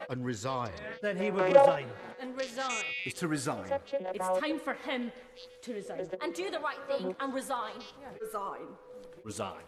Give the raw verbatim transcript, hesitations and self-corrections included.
And resign. Then he would resign. And resign. It's to resign. It's time for him to resign. And do the right thing and resign. Yeah. Resign. Resign.